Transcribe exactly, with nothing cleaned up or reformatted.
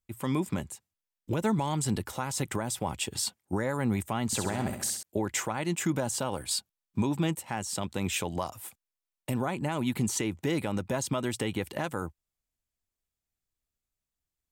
from movement. Whether mom's into classic dress watches, rare and refined ceramics, or tried and true bestsellers, Movement has something she'll love. And right now you can save big on the best Mother's Day gift ever